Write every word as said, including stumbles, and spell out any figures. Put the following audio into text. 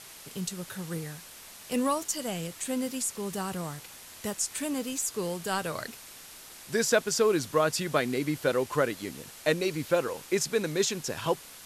into a career. Enroll today at trinity school dot org. That's trinity school dot org. This episode is brought to you by Navy Federal Credit Union. At Navy Federal, it's been the mission to help